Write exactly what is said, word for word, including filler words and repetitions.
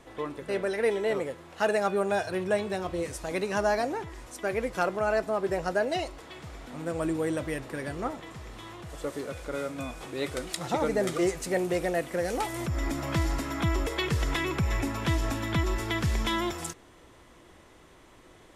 Table එකට එන්නේ නේ මේක. හරි දැන් අපි ඔන්න රෙඩි ලයින් දැන් අපි ස්පැගටි හදාගන්න. ස්පැගටි කාබෝනාරායක් තමයි අපි දැන් හදන්නේ. ඔන්න දැන් ඔලිව් ඔයිල් අපි ඇඩ් කරගන්නවා. ඊට අපි ඇඩ් කරගන්නවා බේකන්. අපි දැන් චිකන් බේකන් ඇඩ් කරගන්නවා.